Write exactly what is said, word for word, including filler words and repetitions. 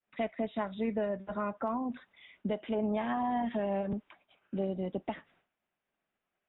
très, très chargé de, de rencontres, de plénières, euh, de, de, de participation